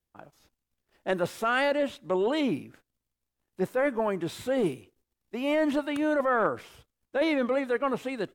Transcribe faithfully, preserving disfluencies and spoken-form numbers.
miles. And the scientists believe that they're going to see the ends of the universe. They even believe they're going to see the